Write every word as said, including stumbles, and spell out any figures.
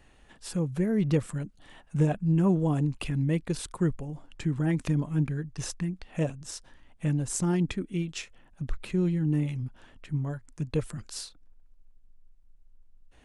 So very different that no one can make a scruple to rank them under distinct heads, and assign to each a peculiar name to mark the difference.